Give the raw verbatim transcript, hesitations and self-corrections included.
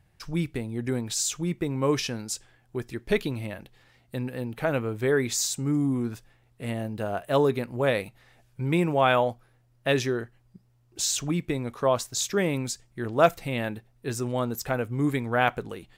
sweeping. You're doing sweeping motions with your picking hand in, in kind of a very smooth and uh, elegant way. Meanwhile, as you're sweeping across the strings, your left hand is the one that's kind of moving rapidly.